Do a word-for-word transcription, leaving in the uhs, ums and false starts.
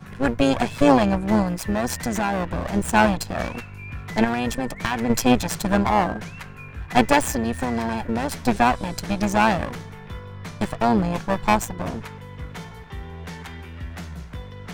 It would be a healing of wounds most desirable and salutary, an arrangement advantageous to them all, a destiny for Lilith most devoutly to be desired, if only it were possible.